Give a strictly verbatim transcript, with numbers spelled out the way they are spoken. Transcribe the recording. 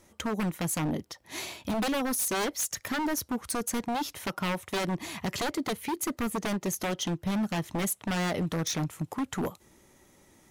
Autoren versammelt. In Belarus selbst kann das Buch zurzeit nicht verkauft werden, erklärte der Vizepräsident des Deutschen Pen, Ralf Nestmeier, im Deutschlandfunk Kultur.